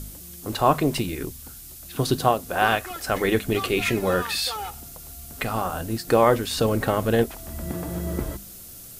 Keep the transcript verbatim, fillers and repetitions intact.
I'm talking to you. You're supposed to talk back. That's how radio communication works. God, these guards are so incompetent.